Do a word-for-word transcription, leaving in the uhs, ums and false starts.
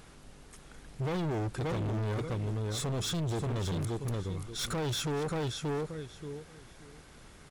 害を受けた者やその親族などが仕返しを